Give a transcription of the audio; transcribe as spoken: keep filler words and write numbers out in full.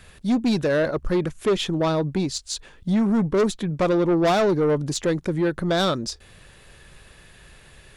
You be there, a prey to fish and wild beasts, you who boasted but a little while ago of the strength of your commands.